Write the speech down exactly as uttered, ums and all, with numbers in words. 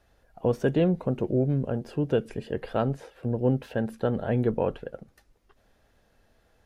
Außerdem konnte oben ein zusätzlicher Kranz von Rundfenstern eingebaut werden.